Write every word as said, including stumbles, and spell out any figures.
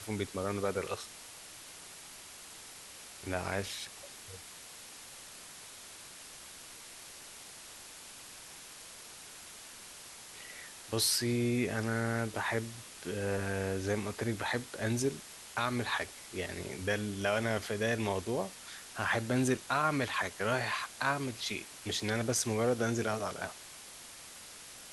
هم بيتمرنوا بدل اصلا. لا عاش. بصي انا بحب، آه، زي ما قلت لك بحب انزل اعمل حاجه. يعني ده ال- لو انا في ده الموضوع هحب انزل اعمل حاجه، رايح اعمل شيء، مش ان انا بس مجرد انزل اقعد على القهوه.